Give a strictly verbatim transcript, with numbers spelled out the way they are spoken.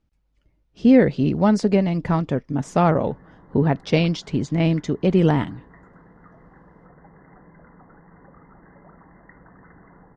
Here he once again encountered Massaro, who had changed his name to Eddie Lang.